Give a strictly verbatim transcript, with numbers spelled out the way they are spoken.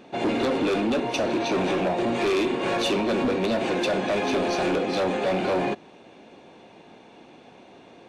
cung cấp lớn nhất cho thị trường dầu mỏ quốc tế, chiếm gần bảy mươi lăm phần trăm tăng trưởng sản lượng dầu toàn cầu.